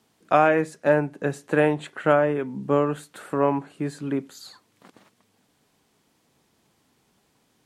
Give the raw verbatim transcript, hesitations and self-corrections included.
eyes, and a strange cry burst from his lips.